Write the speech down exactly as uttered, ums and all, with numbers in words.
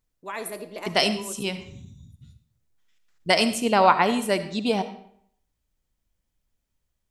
وعايزه اجيب لاهلي ده انت جوزي. ده انت لو عايزه تجيبي